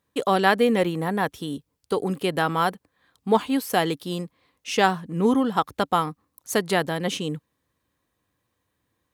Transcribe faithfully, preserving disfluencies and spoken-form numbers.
اولاد نرینہ نہ تھی تو ان کے داماد محی السالکین شاہ نور الحق طپاں سجادہ نشین